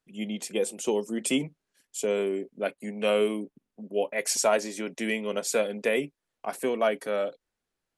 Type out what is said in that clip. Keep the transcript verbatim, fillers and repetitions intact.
you need to get some sort of routine. So like, you know what exercises you're doing on a certain day. I feel like uh,